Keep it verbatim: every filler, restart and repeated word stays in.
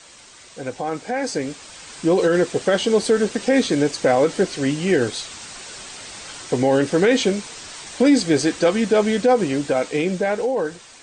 And upon passing, you'll earn a professional certification that's valid for three years. For more information, please visit w w w dot aim dot org